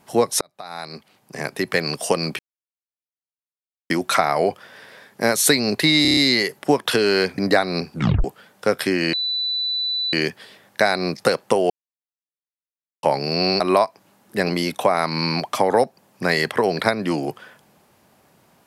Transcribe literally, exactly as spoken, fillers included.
พวกสตาร์นะฮะที่เป็นคนผิวขาวสิ่งที่พวกเธอยืนยันก็คือการเติบโตของอัลเลาะห์ยังมีความเคารพในพระองค์ท่านอยู่